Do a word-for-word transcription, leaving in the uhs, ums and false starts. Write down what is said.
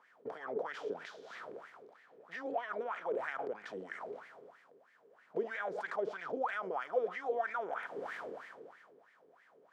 You are not going to happen to you. When you ask the question, who am I? Oh, you are no one.